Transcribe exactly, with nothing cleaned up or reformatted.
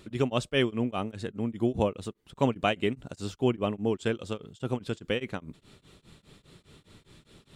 de kommer også bagud nogle gange, altså nogle af de gode hold, og så, så kommer de bare igen. Altså så scorer de bare nogle mål selv, og så, så kommer de så tilbage i kampen.